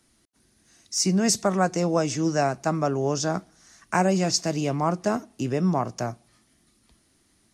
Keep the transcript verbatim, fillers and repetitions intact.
Si no és per la teua ajuda tan valuosa, ara ja estaria morta i ben morta.